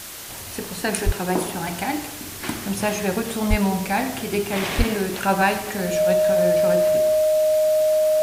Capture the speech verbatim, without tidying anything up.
C'est pour ça que je travaille sur un calque. Comme ça, je vais retourner mon calque et décalquer le travail que j'aurais fait.